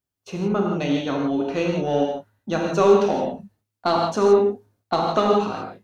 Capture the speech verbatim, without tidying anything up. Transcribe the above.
請問你有冇聽過印洲銅、鴨洲、鴨兜牌